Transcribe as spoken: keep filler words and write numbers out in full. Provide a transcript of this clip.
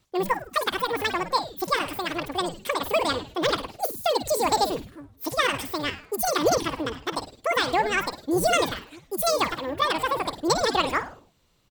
で息子、大した活躍もしないと思って関ヶ原の合戦が始まる直前にカメがすごいことやる。何かというと一瞬で知事を平定する。関ヶ原の合戦がいちねんからにねんかかったんだ。だって東西両軍合わせてにじゅうまんですから。いちねん以上、だからもうウクライナロシア戦争ってにねんに入ってるわけでしょ。